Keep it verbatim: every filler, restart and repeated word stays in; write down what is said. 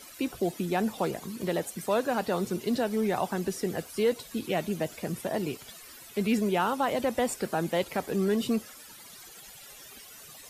Skiprofi Jan Heuer. In der letzten Folge hat er uns im Interview ja auch ein bisschen erzählt, wie er die Wettkämpfe erlebt. In diesem Jahr war er der Beste beim Weltcup in München.